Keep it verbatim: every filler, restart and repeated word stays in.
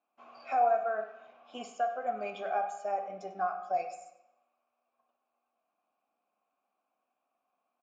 However, he suffered a major upset and did not place.